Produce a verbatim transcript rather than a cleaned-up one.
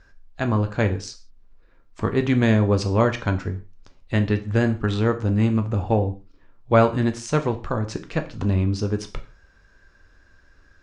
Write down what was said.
Amalekitis. For Idumea was a large country, and did then preserve the name of the whole, while in its several parts it kept the names of its